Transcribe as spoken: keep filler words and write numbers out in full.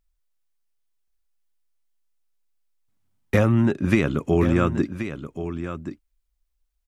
En väloljad, väloljad